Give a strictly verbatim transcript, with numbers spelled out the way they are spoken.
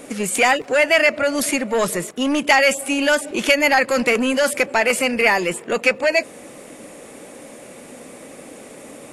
artificial puede reproducir voces, imitar estilos y generar contenidos que parecen reales, lo que puede